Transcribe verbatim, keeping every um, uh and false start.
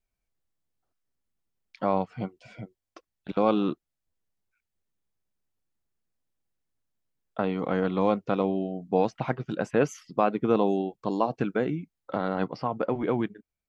اه، فهمت فهمت. اللي هو ال... ايوه ايوه، اللي هو انت لو بوظت حاجه في الاساس بعد كده لو طلعت الباقي، آه هيبقى صعب قوي قوي ان